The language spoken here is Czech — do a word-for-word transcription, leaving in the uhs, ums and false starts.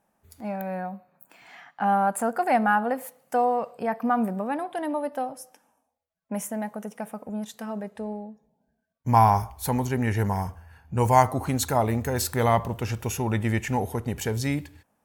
Jo, jo. A celkově má vliv to, jak mám vybavenou tu nemovitost? Myslím jako teďka fakt uvnitř toho bytu. Má, samozřejmě, že má. Nová kuchyňská linka je skvělá, protože to jsou lidi většinou ochotní převzít.